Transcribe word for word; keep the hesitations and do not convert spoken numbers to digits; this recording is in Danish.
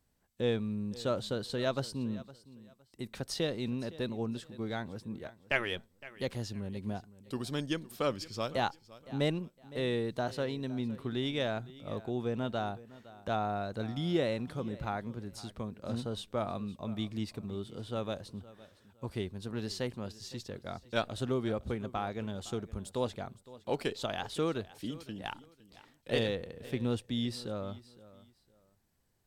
Øhm, øhm, så, så, så jeg var sådan et kvarter inden, at den runde skulle gå i gang, var sådan, ja, jeg går hjem. Jeg kan simpelthen ikke mere. Du går simpelthen hjem, før vi skal sejle? Ja, men øh, der er så en af mine kollegaer og gode venner, der, der, der lige er ankommet i parken på det tidspunkt, og så spørger, om, om vi ikke lige skal mødes. Og så var jeg sådan, okay, men så blev det sagt med os det sidste, jeg gør. Ja. Og så lå vi op på en af bakkerne og så det på en stor skærm. Okay. Så jeg så det. Fint, fint. Ja. Øh, fik noget at spise og...